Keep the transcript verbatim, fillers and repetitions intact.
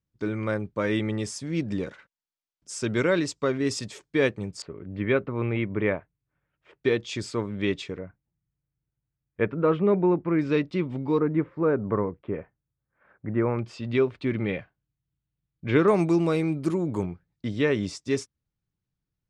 джентльмен по имени Свидлер собирались повесить в пятницу, девятого ноября, в пять часов вечера. Это должно было произойти в городе Флетброке, где он сидел в тюрьме. Джером был моим другом, и я, естественно,